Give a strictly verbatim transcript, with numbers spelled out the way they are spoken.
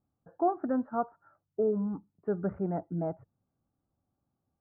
confidence had om te beginnen met